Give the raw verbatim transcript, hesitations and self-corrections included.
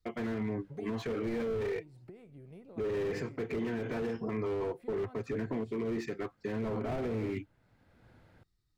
apenas uno se olvida de, de esos pequeños detalles cuando por cuestiones como tú lo dices, las cuestiones laborales y